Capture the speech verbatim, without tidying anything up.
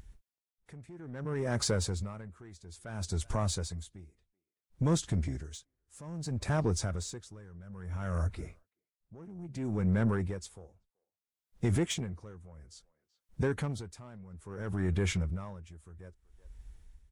Computer memory access has not increased as fast as processing speed. Most computers, phones and tablets have a six-layer memory hierarchy. What do we do when memory gets full? Eviction and clairvoyance. There comes a time when for every addition of knowledge you forget.